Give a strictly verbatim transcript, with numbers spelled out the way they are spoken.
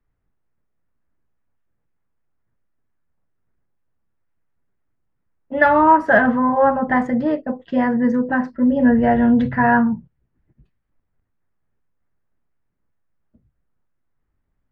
Nossa, eu vou anotar essa dica, porque às vezes eu passo por Minas viajando de carro.